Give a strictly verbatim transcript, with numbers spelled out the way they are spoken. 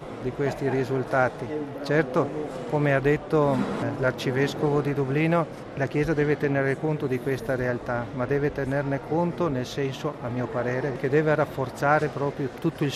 di questi risultati. Certo, come ha detto l'Arcivescovo di Dublino, la Chiesa deve tenere conto di questa realtà, ma deve tenerne conto nel senso, a mio parere, che deve rafforzare proprio tutto il